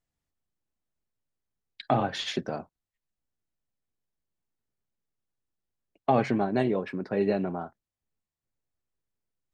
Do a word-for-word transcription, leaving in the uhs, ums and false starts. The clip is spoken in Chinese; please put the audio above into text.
啊，是的。哦，是吗？那有什么推荐的吗？